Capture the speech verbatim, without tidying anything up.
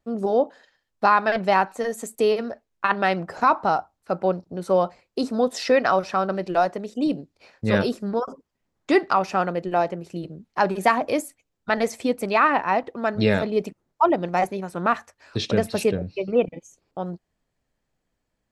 Wo war mein Wertesystem an meinem Körper verbunden? So, ich muss schön ausschauen, damit Leute mich lieben. So, Ja. ich muss dünn ausschauen, damit Leute mich lieben. Aber die Sache ist, man ist vierzehn Jahre alt und man Ja, verliert die Kontrolle, man weiß nicht, was man macht. das Und das stimmt, das passiert mit stimmt. vielen Mädels. Und